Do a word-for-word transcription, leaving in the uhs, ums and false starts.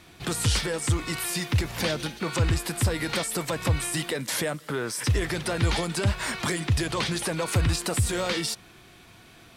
Bist du schwer suizidgefährdet, nur weil ich dir zeige, dass du weit vom Sieg entfernt bist. Irgendeine Runde bringt dir doch nicht, denn auch wenn ich das höre, ich